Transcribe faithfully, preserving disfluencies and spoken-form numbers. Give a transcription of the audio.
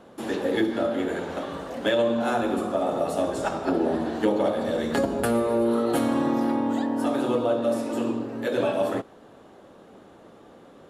Ei yhtään virhettä. Meillä on äänitys päällä salissa, kuullaan jokainen erikseen. Sami, sä voit laittaa sun Etelä-Afrikkaan.